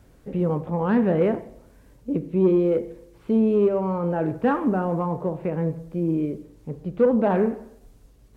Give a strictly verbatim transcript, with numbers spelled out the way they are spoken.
Puis on prend un verre, et puis si on a le temps, ben on va encore faire un petit, un petit tour de balle.